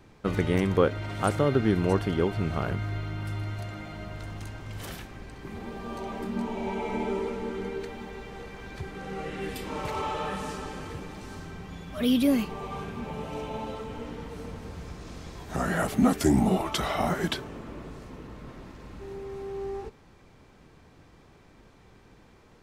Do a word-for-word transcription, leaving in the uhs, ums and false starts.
of the game, but I thought there'd be more to Jotunheim. What are you doing? I have nothing more to hide.